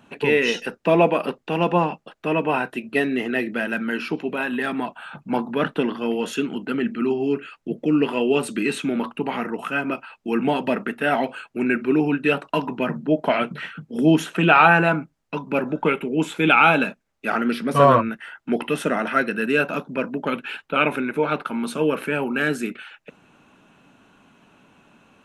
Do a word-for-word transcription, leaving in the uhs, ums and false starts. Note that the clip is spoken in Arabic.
اوكي. مفهومش. الطلبة الطلبة الطلبة هتتجن هناك بقى لما يشوفوا بقى اللي هي م- مقبرة الغواصين قدام البلو هول، وكل غواص باسمه مكتوب على الرخامة والمقبر بتاعه، وإن البلو هول ديت أكبر بقعة غوص في العالم. أكبر بقعة غوص في العالم، يعني مش اه. مثلا مقتصر على حاجة، ده ديت أكبر بقعة. تعرف إن في واحد كان مصور فيها ونازل